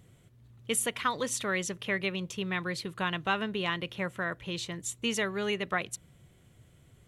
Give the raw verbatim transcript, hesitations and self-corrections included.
It's the countless stories of caregiving team members who've gone above and beyond to care for our patients. These are really the bright spots.